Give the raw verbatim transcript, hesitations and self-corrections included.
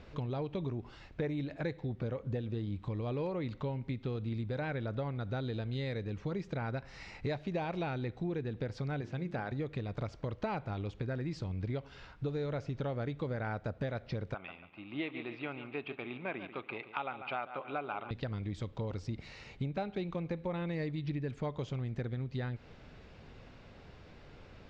con l'autogru per il recupero del veicolo. A loro il compito di liberare la donna dalle lamiere del fuoristrada e affidarla alle cure del personale sanitario che l'ha trasportata all'ospedale di Sondrio, dove ora si trova ricoverata per accertamenti. Lievi lesioni invece per il marito, che ha lanciato l'allarme chiamando i soccorsi. Intanto in contemporanea i vigili del fuoco sono intervenuti anche